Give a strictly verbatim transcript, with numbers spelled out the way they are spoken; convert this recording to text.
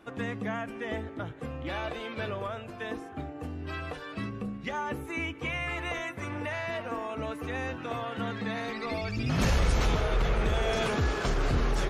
Te cate, uh, ya dímelo antes. Ya si quieres dinero, lo siento, no tengo dinero.